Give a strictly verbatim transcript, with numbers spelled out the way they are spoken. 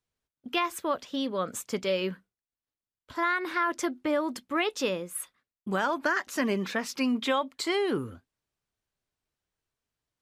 Guess what he wants to do? Plan how to build bridges. Well, that's an interesting job too.